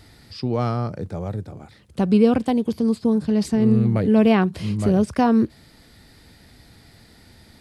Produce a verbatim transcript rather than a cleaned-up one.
sua, eta bar, eta bar. Eta bide horretan ikusten duzu Angelesen mm, bai. Lorea? Bai. Ze dauzka